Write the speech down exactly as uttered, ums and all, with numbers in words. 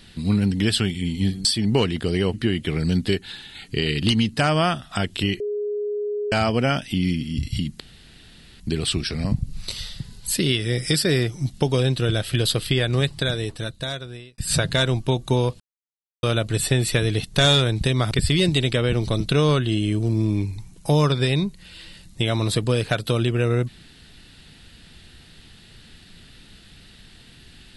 Un ingreso simbólico, digamos, y que realmente eh, limitaba a que abra y, y, y de lo suyo, ¿no? Sí, ese es un poco dentro de la filosofía nuestra de tratar de sacar un poco toda la presencia del Estado en temas que, si bien tiene que haber un control y un orden, digamos, no se puede dejar todo libre.